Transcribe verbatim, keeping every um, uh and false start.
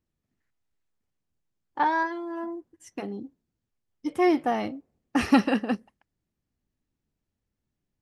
あー、確かに。え、食べたい。